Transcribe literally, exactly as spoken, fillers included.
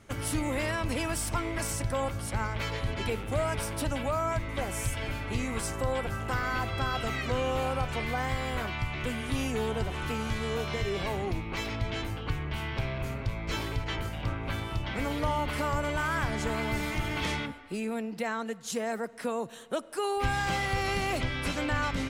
To him he was swung a sickle tongue. He gave words to the wordless. He was fortified by the blood of the Lamb, the yield of the field that he hold. When the Lord called Elijah, he went down to Jericho. Look away to the mountain